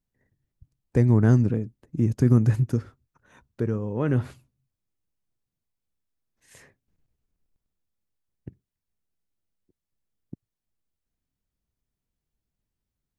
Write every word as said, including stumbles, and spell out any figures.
Tengo un Android y estoy contento. Pero bueno,